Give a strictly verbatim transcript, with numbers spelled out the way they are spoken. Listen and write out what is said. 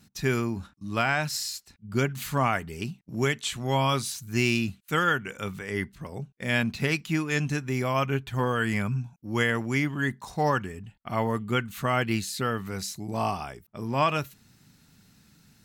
to last Good Friday, which was the third of April, and take you into the auditorium where we recorded our Good Friday service live. A lot of